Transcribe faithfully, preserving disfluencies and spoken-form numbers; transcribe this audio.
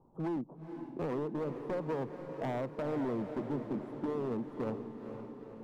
sweet. You know, we have several uh, families that just experience uh,